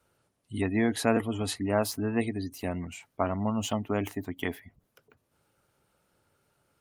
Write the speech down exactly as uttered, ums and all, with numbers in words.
Γιατί ο εξάδελφος βασιλιάς δεν δέχεται ζητιάνους, παρά μόνο σαν του έλθει το κέφι.